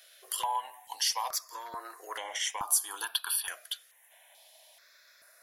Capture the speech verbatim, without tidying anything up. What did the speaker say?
braun und schwarzbraun oder schwarz-violett gefärbt.